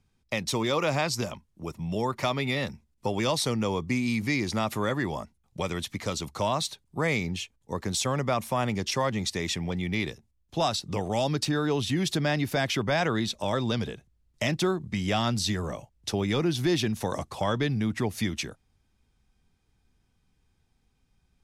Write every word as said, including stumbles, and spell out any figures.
And Toyota has them, with more coming in. But we also know a B E V is not for everyone, whether it's because of cost, range, or concern about finding a charging station when you need it. Plus, the raw materials used to manufacture batteries are limited. Enter Beyond Zero, Toyota's vision for a carbon-neutral future.